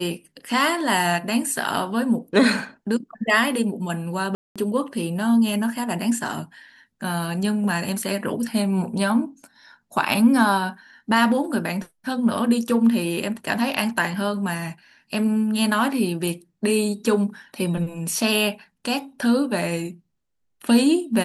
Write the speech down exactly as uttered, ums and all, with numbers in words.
khá là đáng sợ với một đứa con gái đi một mình qua bên Trung Quốc thì nó nghe nó khá là đáng sợ. Ờ, nhưng mà em sẽ rủ thêm một nhóm khoảng ờ, ba bốn người bạn thân nữa đi chung thì em cảm thấy an toàn hơn. Mà em nghe nói thì việc đi chung thì mình share các thứ về phí, về